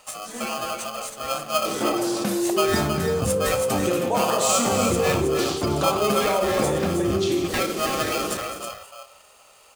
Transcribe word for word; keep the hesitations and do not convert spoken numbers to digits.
Democracy,